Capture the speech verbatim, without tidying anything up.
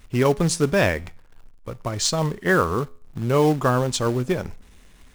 He opens the bag, but by some error, no garments are within.